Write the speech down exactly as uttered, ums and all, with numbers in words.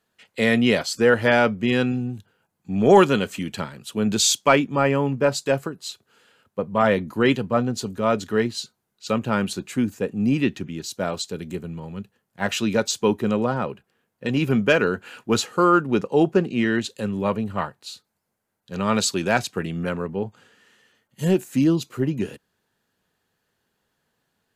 And yes, there have been more than a few times when, despite my own best efforts, but by a great abundance of God's grace, sometimes the truth that needed to be espoused at a given moment actually got spoken aloud, and even better, was heard with open ears and loving hearts. And honestly, that's pretty memorable, and it feels pretty good.